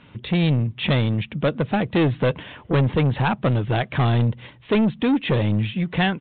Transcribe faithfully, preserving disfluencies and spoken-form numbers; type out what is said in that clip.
routine changed. But the fact is that when things happen of that kind, things do change. You can't